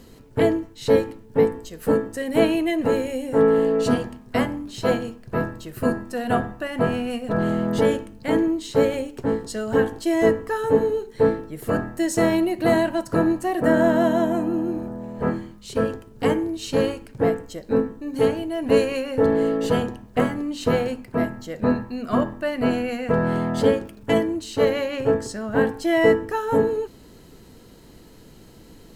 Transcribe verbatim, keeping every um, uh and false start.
En shake met je voeten heen en weer. Shake en shake met je voeten op en neer. Shake en shake zo hard je kan. Je voeten zijn nu klaar, wat komt er dan? Shake en shake met je mm heen en weer. Shake en shake met je mm op en neer. Shake en shake zo hard je kan.